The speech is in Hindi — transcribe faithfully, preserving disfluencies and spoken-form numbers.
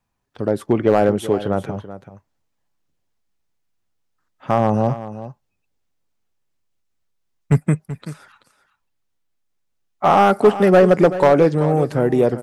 थोड़ा स्कूल के बारे में सोचना था। हाँ हाँ। आ कुछ नहीं भाई, मतलब कॉलेज में हूँ, थर्ड ईयर